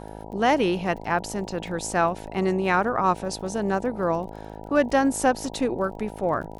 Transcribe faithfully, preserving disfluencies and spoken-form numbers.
Letty had absented herself, and in the outer office was another girl who had done substitute work before.